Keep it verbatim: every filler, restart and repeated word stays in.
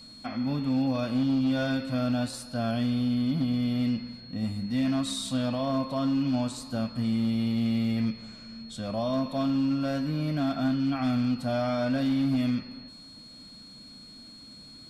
نعبد وإياك نستعين اهدنا الصراط المستقيم صراط الذين أنعمت عليهم